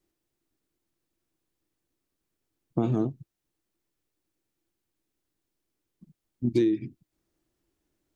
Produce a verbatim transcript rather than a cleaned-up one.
हाँ, हाँ। जी।